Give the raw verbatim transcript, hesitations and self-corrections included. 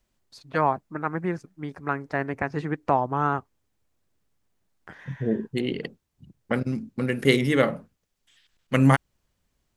สุดยอดมันทำให้พี่รู้สึกมีกำลังใจในการใช้ชีวิตต่อมากโอ้โหพี่มันมันเป็นเพลงที่แบบมัน